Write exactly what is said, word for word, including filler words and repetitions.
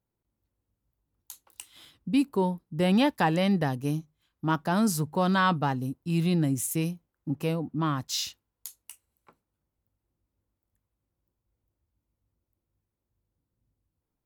Biko denye kalenda gị maka nzukọ n'abalị iri na ise nke Maachị.